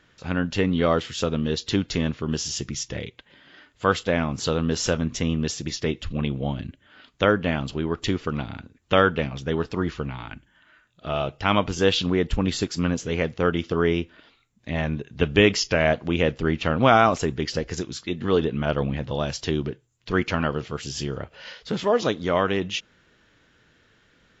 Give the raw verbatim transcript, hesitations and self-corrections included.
one hundred ten yards for Southern Miss, two ten for Mississippi State. First down, Southern Miss seventeen, Mississippi State twenty-one. Third downs, we were two for nine. Third downs, they were three for nine. Uh, time of possession, we had twenty-six minutes, they had thirty-three. And the big stat, we had three turnovers. Well, I don't say big stat because it was it really didn't matter when we had the last two, but three turnovers versus zero. So as far as like yardage,